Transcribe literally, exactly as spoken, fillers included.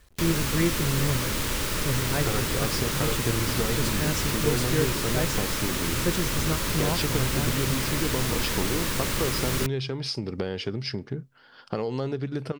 He was a brief in the moment, when the light reflects of his passing through a spirit of crisis, such as does not come off Gerçek hayatta bir görüntüsüyle bambaşka oluyor. Hatta sen bunu yaşamışsındır, ben yaşadım çünkü. Hani onlarla birlikte